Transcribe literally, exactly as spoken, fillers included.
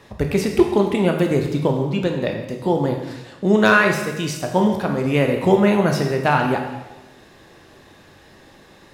Perché se tu continui a vederti come un dipendente, come una estetista, come un cameriere, come una segretaria,